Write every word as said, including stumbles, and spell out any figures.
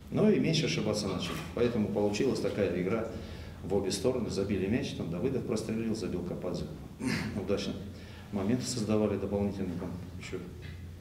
Ну и меньше ошибаться начали. Поэтому получилась такая игра в обе стороны. Забили мяч, там Давыдов прострелил, забил Кападзе. Удачно. Моменты создавали дополнительные, там еще